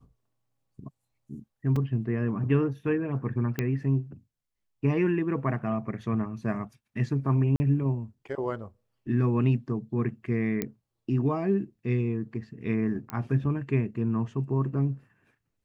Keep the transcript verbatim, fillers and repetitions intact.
cien por ciento. Y además, yo soy de las personas que dicen que hay un libro para cada persona. O sea, eso también es lo, Qué bueno. lo bonito, porque igual eh, que se- el- hay personas que, que no soportan